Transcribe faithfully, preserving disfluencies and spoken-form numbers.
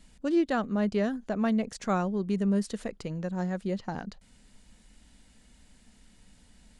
Will you doubt, my dear, that my next trial will be the most affecting that I have yet had?